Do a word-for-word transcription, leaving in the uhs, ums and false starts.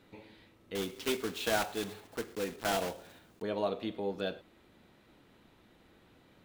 a tapered shafted quick blade paddle. We have a lot of people that